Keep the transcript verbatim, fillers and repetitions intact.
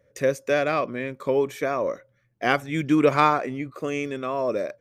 Test that out, man, cold shower. After you do the hot and you clean and all that.